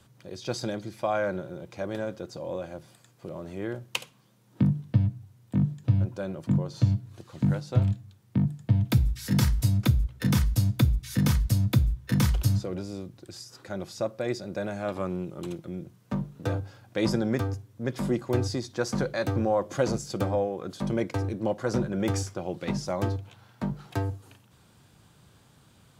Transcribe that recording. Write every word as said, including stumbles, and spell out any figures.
It's just an amplifier and a cabinet, that's all I have put on here. And then of course the compressor. So this is, a, this kind of sub bass, and then I have an, an, an yeah, bass in the mid mid frequencies just to add more presence to the whole, to make it more present in the mix, the whole bass sound.